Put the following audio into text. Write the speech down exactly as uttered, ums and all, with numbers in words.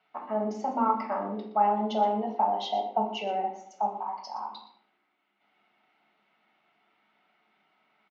and Samarkand while enjoying the fellowship of jurists of Baghdad.